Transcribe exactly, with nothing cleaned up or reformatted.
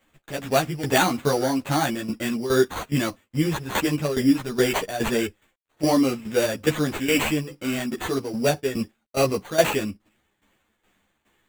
kept black people down for a long time, and, and were, you know, used the skin color, used the race as a form of uh, differentiation and sort of a weapon of oppression.